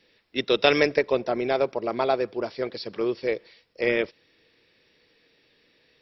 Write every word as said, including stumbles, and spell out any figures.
y totalmente contaminado por la mala depuración que se produce eh,